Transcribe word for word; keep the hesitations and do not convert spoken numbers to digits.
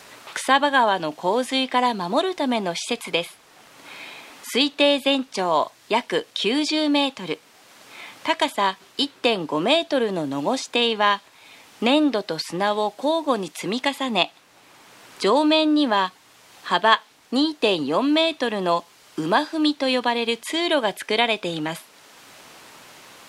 草場川の洪水から守るための施設です。推定全長約きゅうじゅうメートル、高さ いってんごメートルの野越堤は、粘土と砂を交互に積み重ね、上面には幅 にてんよんメートルの馬踏みと呼ばれる通路が作られています。